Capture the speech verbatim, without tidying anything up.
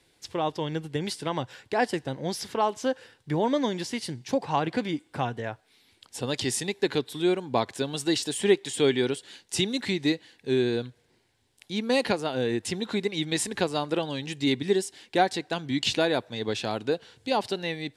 sıfır altı oynadı demiştir ama gerçekten on sıfır altı bir orman oyuncusu için çok harika bir K D A. Sana kesinlikle katılıyorum. Baktığımızda işte sürekli söylüyoruz. Team Liquid'i e, ivme kazan e, Team Liquid'in ivmesini kazandıran oyuncu diyebiliriz. Gerçekten büyük işler yapmayı başardı. Bir haftanın M V